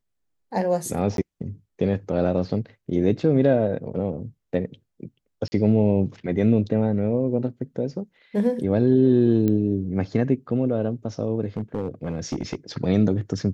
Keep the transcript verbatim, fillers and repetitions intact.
algo así. No, sí, tienes toda la razón. Y de hecho, mira, bueno, te- así como metiendo un tema nuevo con respecto a eso, Ujú, igual imagínate cómo lo habrán pasado, por ejemplo, bueno, sí, sí, suponiendo que esto se